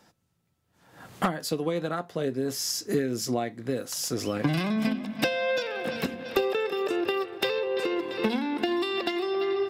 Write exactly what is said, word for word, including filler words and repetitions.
Alright, so the way that I play this is like this, is like...